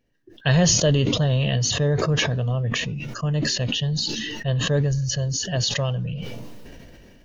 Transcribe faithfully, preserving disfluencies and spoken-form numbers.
I had studied plane and spherical trigonometry, conic sections, and Fergusson's astronomy.